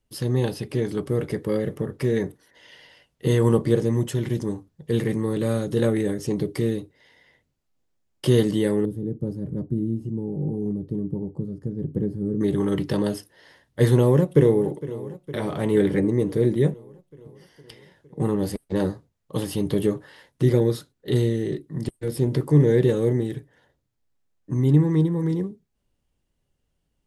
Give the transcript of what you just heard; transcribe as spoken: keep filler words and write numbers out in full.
Se me hace que es lo peor que puede haber porque eh, uno pierde mucho el ritmo, el ritmo de la, de la vida. Siento que, que el día a uno se le pasa rapidísimo o uno tiene un poco cosas que hacer, pero eso de dormir una horita más es una hora, pero a, a nivel rendimiento del día uno no hace nada. O sea, siento yo. Digamos, eh, yo siento que uno debería dormir mínimo, mínimo, mínimo.